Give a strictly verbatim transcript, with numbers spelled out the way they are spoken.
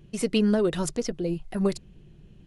These had been lowered hospitably and were